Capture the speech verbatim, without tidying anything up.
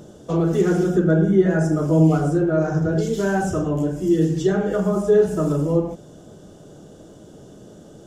سلامتی حضرت ولی از مقام معظم رهبری و سلامتی جمع حاضر صلوات